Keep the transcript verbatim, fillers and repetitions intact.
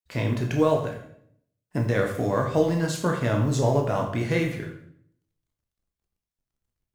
came to dwell there, and therefore holiness for him was all about behavior.